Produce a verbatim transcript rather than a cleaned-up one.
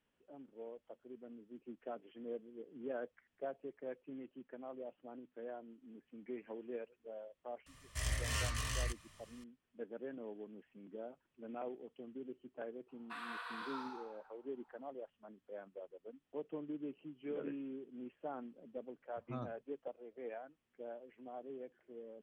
ئەمڕۆ تقریبا نزیکی کاتژمێر یەک کاتێککە تیمێکی کەناڵی ئاسمانی پەیام نووسینگەی هەولێر لە پاش دارێکی فەرمی دەگەڕێنەوە بۆ نووسینگە لە ناو ئۆتۆمبیلێکی تایبەتی نووسینگەی هەولێری کەناڵی ئاسمانی پەیامدا دەبن. ئۆتۆمبیلێکی جۆری نیسان دەبڵ کابینە دێتە ڕێگەیان کە ژمارەیەک